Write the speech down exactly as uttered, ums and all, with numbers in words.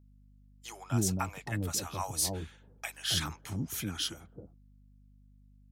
Jonas angelt etwas heraus. Eine Shampooflasche.